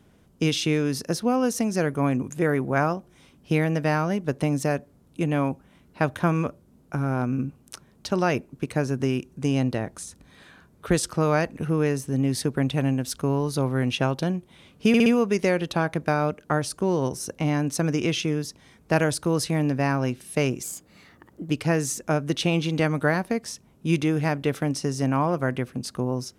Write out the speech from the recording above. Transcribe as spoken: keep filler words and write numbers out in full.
issues, as well as things that are going very well here in the Valley, but things that, you know, have come um, to light because of the, the index. Chris Cloette, who is the new superintendent of schools over in Shelton, he, he will be there to talk about our schools and some of the issues that our schools here in the Valley face. Because of the changing demographics, you do have differences in all of our different schools,